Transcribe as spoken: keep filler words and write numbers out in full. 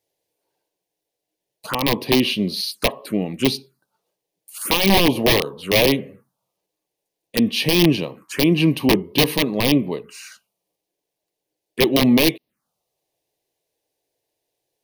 connotations stuck to them. Just find those words, right? And change them. Change them to a different language. It will make